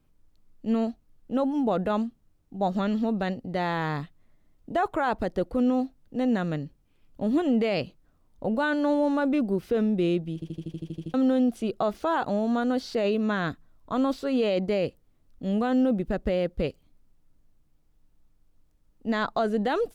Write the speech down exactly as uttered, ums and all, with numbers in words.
no no mbɔdɔm bɔ hɔn ho ban daa. Da koro a pataku no ne nam no, ohun dɛ oguan no nwoma bi gu fam beebi. Am no nti ɔfa nwoma no hyɛe ma ɔno so yɛ dɛ nguan no bi pɛpɛɛpɛ. Na ɔdze dam